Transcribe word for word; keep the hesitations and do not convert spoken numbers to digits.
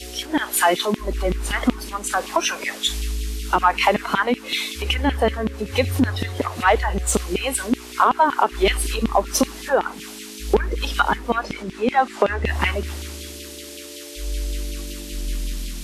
Kinderzeitung mit dem Zeitungsmonster Puschelkit. Aber keine Panik, die Kinderzeitung gibt es natürlich auch weiterhin zum Lesen, aber ab jetzt eben auch zum Hören. Und ich beantworte in jeder Folge eine